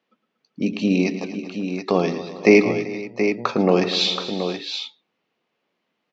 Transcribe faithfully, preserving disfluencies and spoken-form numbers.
I gyd, i gyd, doedd dim, dim cynnwys, cynnwys.